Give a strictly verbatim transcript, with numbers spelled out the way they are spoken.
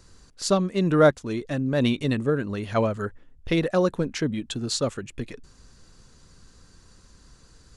Some indirectly and many inadvertently, however, paid eloquent tribute to the suffrage picket.